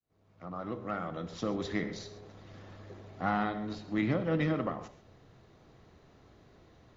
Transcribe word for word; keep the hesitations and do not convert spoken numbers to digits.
And I looked round, and so was his. And we heard only heard about